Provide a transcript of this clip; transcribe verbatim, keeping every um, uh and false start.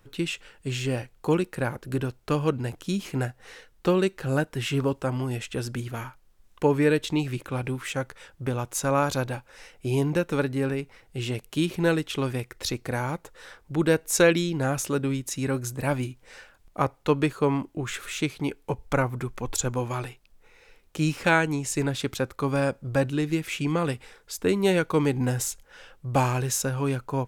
Totiž, že kolikrát kdo toho dne kýchne, tolik let života mu ještě zbývá. Pověrečných výkladů však byla celá řada. Jinde tvrdili, že kýchne-li člověk třikrát, bude celý následující rok zdravý. A to bychom už všichni opravdu potřebovali. Kýchání si naši předkové bedlivě všímali, stejně jako my dnes. Báli se ho jako